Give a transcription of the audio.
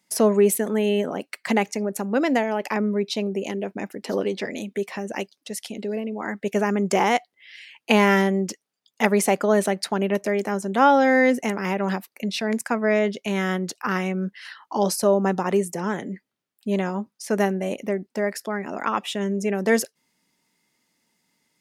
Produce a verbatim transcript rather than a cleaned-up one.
So recently, like connecting with some women that are like, I'm reaching the end of my fertility journey because I just can't do it anymore because I'm in debt and every cycle is like twenty thousand to thirty thousand dollars and I don't have insurance coverage and I'm also, my body's done, you know? So then they, they're, they're exploring other options. You know, there's